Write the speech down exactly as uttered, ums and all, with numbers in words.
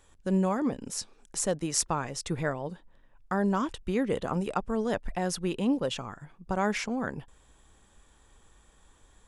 "The Normans," said these spies to Harold, "are not bearded on the upper lip as we English are, but are shorn."